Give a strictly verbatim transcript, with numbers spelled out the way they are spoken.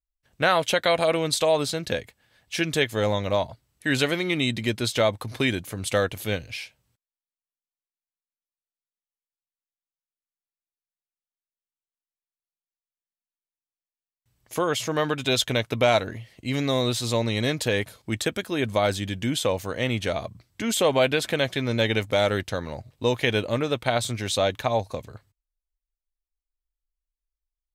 Now, check out how to install this intake. It shouldn't take very long at all. Here's everything you need to get this job completed from start to finish. First, remember to disconnect the battery. Even though this is only an intake, we typically advise you to do so for any job. Do so by disconnecting the negative battery terminal, located under the passenger side cowl cover.